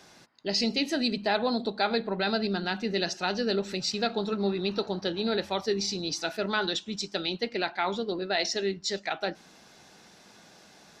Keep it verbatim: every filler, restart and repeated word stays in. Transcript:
La sentenza di Viterbo non toccava il problema dei mandati della strage dell'offensiva contro il movimento contadino e le forze di sinistra, affermando esplicitamente che la causa doveva essere ricercata